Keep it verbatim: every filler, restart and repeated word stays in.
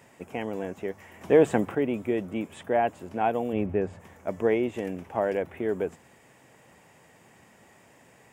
the camera lens here, there are some pretty good deep scratches. Not only this abrasion part up here, but